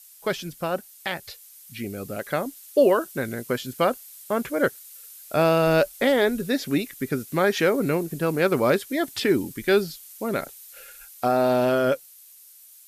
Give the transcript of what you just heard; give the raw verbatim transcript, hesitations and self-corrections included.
questionspod at gmail dot com or ninety-nine questions pod on Twitter. Uh, and this week, because it's my show and no one can tell me otherwise, we have two, because why not? Uh,